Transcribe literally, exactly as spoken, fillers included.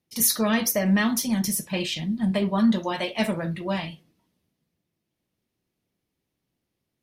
It describes their mounting anticipation, and they wonder why they ever roamed away.